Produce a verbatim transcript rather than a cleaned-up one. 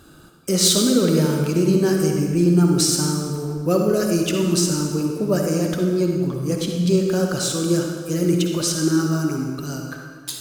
Essomero lyange lirina ebibiina musanvu wabula ekyomusanvu enkuba eyatonnya eggulo yakiggyeeko akasolya era ne kikosa n'abaana mukaaga.